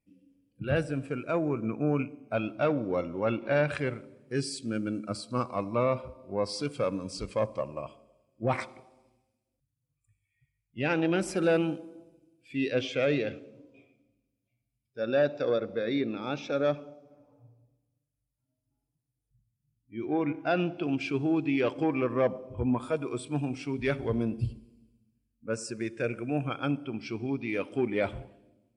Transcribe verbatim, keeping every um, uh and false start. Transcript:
لازم في الأول نقول الأول والآخر اسم من أسماء الله وصفة من صفات الله وحده. يعني مثلا في أشعياء ثلاثة وأربعين عشرة يقول أنتم شهودي يقول الرب. هم خدوا اسمهم شهود يهوه من دي، بس بيترجموها أنتم شهودي يقول يهوه.